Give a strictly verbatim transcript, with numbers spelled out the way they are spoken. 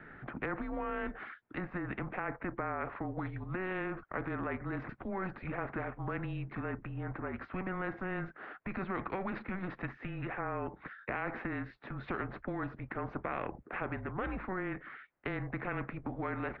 to everyone? Is it impacted by for where you live? Are there like less sports? Do you have to have money to like be into like swimming lessons? Because we're always curious to see how access to certain sports becomes about having the money for it, and the kind of people who are left